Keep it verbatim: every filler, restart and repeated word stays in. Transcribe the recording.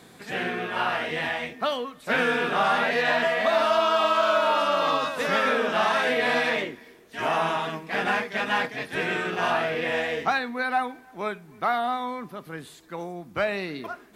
Tula-yay, ho, tula-yay, ho, tula-yay, Junkanaka, tula-yay. I'm without wood bound for Frisco Bay.